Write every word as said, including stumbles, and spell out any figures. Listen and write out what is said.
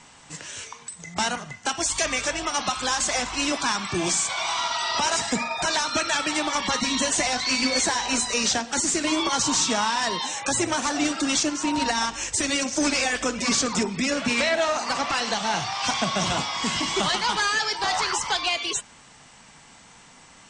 Parang, tapos kami, kami mga bakla sa F E U campus, parang kalaban namin yung mga bading dyan sa F E U, sa East Asia, kasi sila yung mga sosyal. Kasi mahal yung tuition fee nila, sila yung fully air-conditioned yung building. Pero nakapalda ka. Ano ba? With matching spaghetti.